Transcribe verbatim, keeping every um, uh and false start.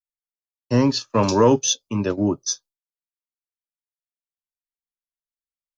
Hangs from ropes in the woods.